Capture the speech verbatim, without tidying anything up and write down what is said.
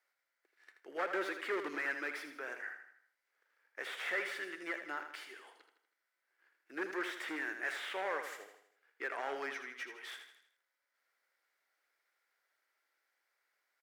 But what doesn't kill the man makes him better. As chastened and yet not killed. And then verse ten, as sorrowful, yet always rejoicing.